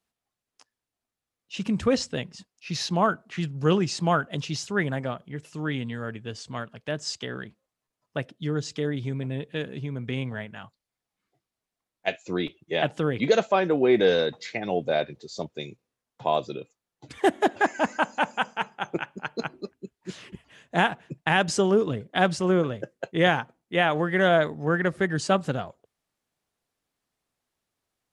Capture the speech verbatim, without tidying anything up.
she can twist things. She's smart. She's really smart. And she's three. And I go, you're three and you're already this smart. Like, that's scary. Like, you're a scary human, uh, human being right now. At three. Yeah. At three. You got to find a way to channel that into something positive. a- absolutely. Absolutely. Yeah. Yeah. We're going to, we're going to figure something out.